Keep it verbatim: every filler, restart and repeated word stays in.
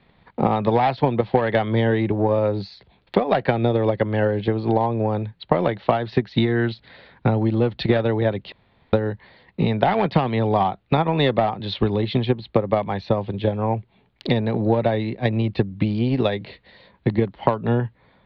Uh, the last one before I got married was, felt like another, like a marriage. It was a long one. It's probably like five, six years. Uh, we lived together. We had a kid together. And that one taught me a lot, not only about just relationships, but about myself in general and what I, I need to be, like a good partner.